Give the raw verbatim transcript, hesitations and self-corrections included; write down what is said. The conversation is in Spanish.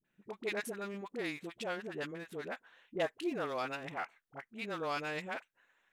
o quiere hacer lo mismo que hizo Chávez allá en Venezuela, y aquí no lo van a dejar, aquí no lo van a dejar.